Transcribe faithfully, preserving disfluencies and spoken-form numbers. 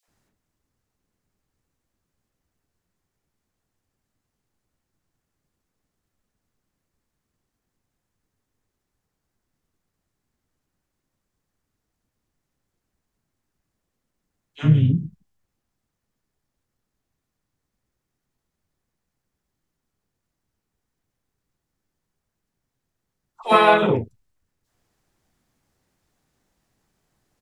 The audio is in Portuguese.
Uhum. Claro.